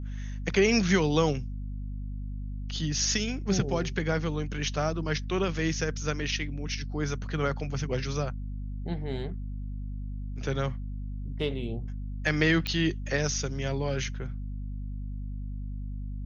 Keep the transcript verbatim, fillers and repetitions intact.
É que nem um violão. Que sim, você hum. pode pegar violão emprestado, mas toda vez você vai precisar mexer em um monte de coisa porque não é como você gosta de usar. Uhum. Entendeu? Entendi. É meio que essa minha lógica.